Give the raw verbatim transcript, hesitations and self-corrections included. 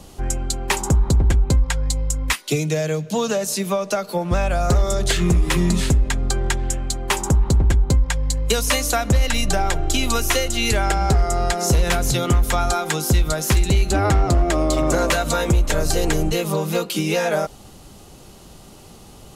Quem dera eu pudesse voltar como era antes. Eu sem saber lidar, o que você dirá? Será se eu não falar você vai se ligar? Que nada vai me trazer nem devolver o que era.